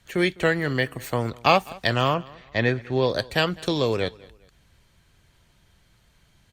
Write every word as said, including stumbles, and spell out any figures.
three. Turn your microphone off and on, and it will attempt to load it.